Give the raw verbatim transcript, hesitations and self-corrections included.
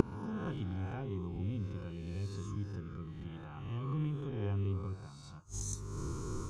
I dettagli e i documenti tra le diverse suite di Corvina è argomento di grande importanza.